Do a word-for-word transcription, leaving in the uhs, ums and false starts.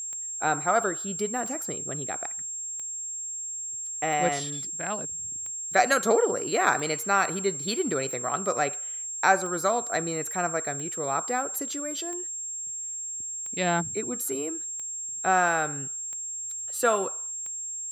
Um, however, he did not text me when he got back. And Which, valid. That, no, totally. Yeah. I mean, it's not, he did, he didn't do anything wrong, but like, as a result, I mean, it's kind of like a mutual opt-out situation. Yeah. It would seem. Um, so